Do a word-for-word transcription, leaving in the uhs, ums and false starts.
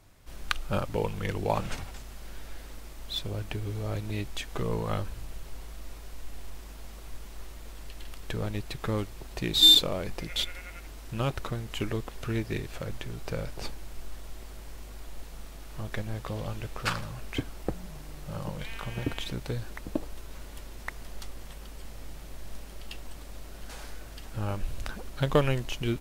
uh, bone meal one. So I do I need to go uh, do I need to go this side? It's not going to look pretty if I do that. How can I go underground? Oh, it connects to the um, I'm going to